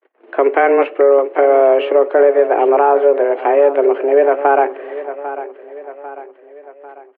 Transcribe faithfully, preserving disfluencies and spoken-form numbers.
campaign مش شروع کړی دی د امراضو د وقایې د مخنیوي لپاره